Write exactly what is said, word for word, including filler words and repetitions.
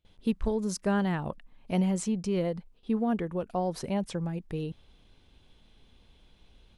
He pulled his gun out, and as he did, he wondered what Ulf's answer might be.